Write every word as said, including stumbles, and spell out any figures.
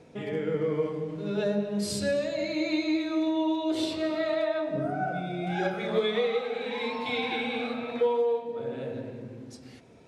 You then say you'll share with me every way.